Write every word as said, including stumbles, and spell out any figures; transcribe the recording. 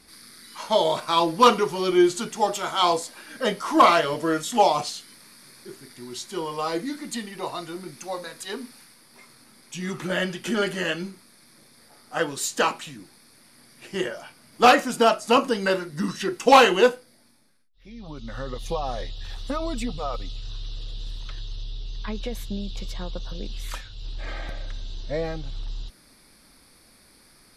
Oh, how wonderful it is to torch a house and cry over its loss. If Victor was still alive, you continue to hunt him and torment him. Do you plan to kill again? I will stop you. Here. Life is not something that you should toy with. He wouldn't hurt a fly. Now would you, Bobby? I just need to tell the police. And